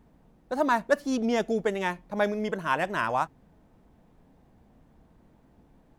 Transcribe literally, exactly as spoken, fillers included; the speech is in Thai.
แล้วทำไมแล้วทีเมียกูเป็นยังไงทำไมมึงมีปัญหาแลกหนาวะ